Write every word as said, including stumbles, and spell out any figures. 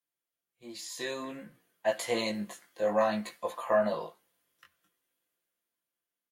He soon attained the rank of colonel.